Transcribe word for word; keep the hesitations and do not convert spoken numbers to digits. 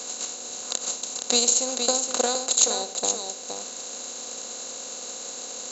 песенка про пчелку.